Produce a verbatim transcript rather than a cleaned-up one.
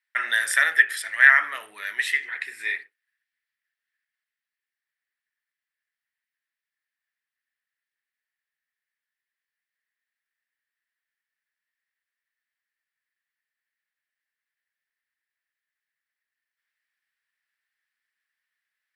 عن سنتِك في ثانوية عامة ومشيت معاكِ إزاي؟